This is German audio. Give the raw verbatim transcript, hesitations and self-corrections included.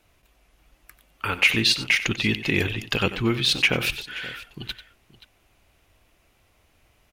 Anschließend studierte er Literaturwissenschaft und